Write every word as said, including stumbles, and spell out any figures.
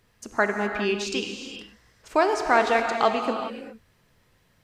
as a part of my PhD. For this project, I'll be